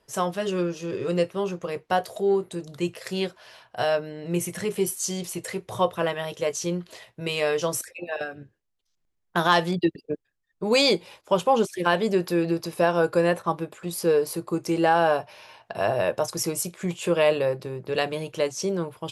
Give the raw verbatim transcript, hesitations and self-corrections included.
Ça, en fait, je je honnêtement, je pourrais pas trop te décrire, hem, mais c'est très festif, c'est très propre à l'Amérique latine, mais heu, j'en serais, hem, ravie de te oui, franchement, je serais ravie de te de te faire, heu, connaître un peu plus, heu, ce côté-là, heu heu, parce que c'est aussi culturel, heu, de de l'Amérique latine, donc franch